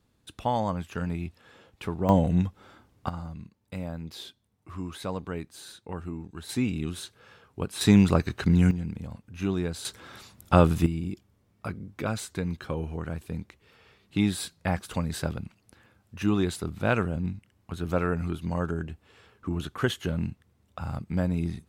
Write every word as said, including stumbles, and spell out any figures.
Paul on his journey to Rome, um, and who celebrates or who receives what seems like a communion meal. Julius of the Augustan cohort, I think, he's Acts twenty-seven. Julius the veteran was a veteran who was martyred, who was a Christian uh, many